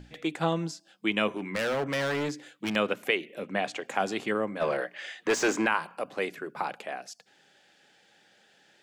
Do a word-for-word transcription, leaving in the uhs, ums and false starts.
becomes. We know who Meryl marries. We know the fate of Master Kazuhiro Miller. This is not a playthrough podcast.